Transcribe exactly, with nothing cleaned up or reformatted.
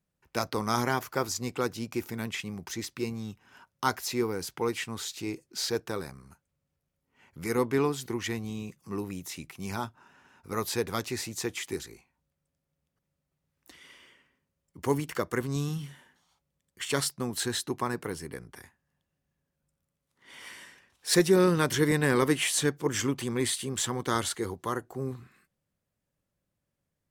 Tato nahrávka vznikla díky finančnímu přispění akciové společnosti Setelem. Vyrobilo sdružení Mluvící kniha v roce dva tisíce čtyři. Povídka první. Šťastnou cestu, pane prezidente. Seděl na dřevěné lavičce pod žlutým listím samotářského parku